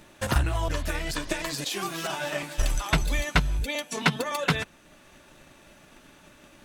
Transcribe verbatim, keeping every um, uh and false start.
I know the things, the things that you like. I whip, whip from rolling.